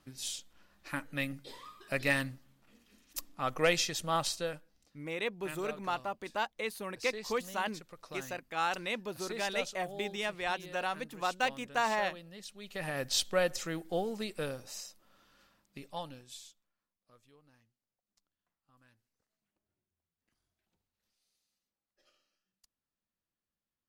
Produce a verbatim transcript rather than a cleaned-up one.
happening again. Our gracious master, ਮੇਰੇ ਬਜ਼ੁਰਗ ਮਾਤਾ ਪਿਤਾ ਇਹ ਸੁਣ ਕੇ ਖੁਸ਼ ਸਨ ਕਿ ਸਰਕਾਰ ਨੇ ਬਜ਼ੁਰਗਾਂ ਲਈ ਐਫ ਡੀ ਦੀਆਂ ਵਿਆਜ ਦਰਾਂ ਵਿੱਚ ਵਾਧਾ ਕੀਤਾ ਹੈ।